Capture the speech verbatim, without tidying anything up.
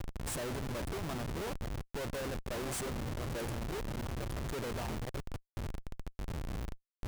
సైజుని బట్టి మనకు ఫోటోల ప్రైస్ ప్రైస్ అనేది క్రియేట్ అవుతా ఉంటాయి.